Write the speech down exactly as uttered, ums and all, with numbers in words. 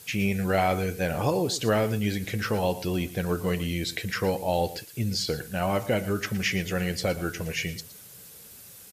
gene rather than a host, rather than using Control Alt Delete, then we're going to use Control Alt Insert. Now I've got virtual machines running inside virtual machines.